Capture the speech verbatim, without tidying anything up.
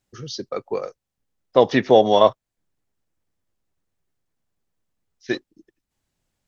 je sais pas quoi. Tant pis pour moi. C'est